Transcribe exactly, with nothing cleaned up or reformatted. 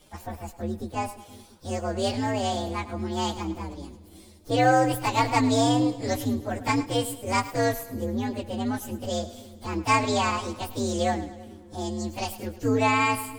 las fuerzas políticas y el gobierno de la Comunidad de Cantabria. Quiero destacar también los importantes lazos de unión que tenemos entre Cantabria y Castilla y León en infraestructuras,